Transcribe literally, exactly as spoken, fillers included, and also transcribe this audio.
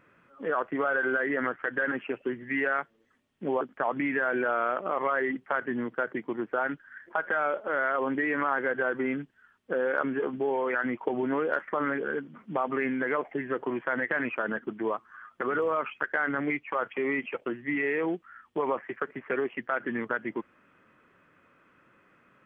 اعتبارا لأيام سردان الشيخ تجزية وتعبير الرأي فاتن مكاتي كردستان حتى وندي ما قادرين بو يعني كوبونوي أصلا بابلين لقل حزب كردستان كان يشعنا كدوا لبلو اشتكان نموي شوارشوي الشيخ تجزية وبصفتي سروشي فاتن مكاتي كردستان